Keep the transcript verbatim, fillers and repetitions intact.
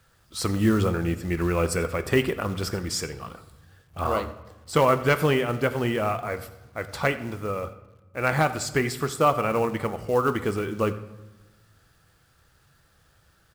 some years underneath me to realize that if I take it, I'm just going to be sitting on it. Um, right. So I'm definitely, I'm definitely, uh, I've, I've tightened the, and I have the space for stuff, and I don't want to become a hoarder because it, like,